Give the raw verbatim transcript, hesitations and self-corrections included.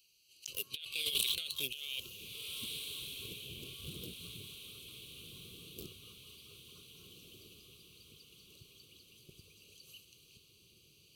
It definitely was a custom job.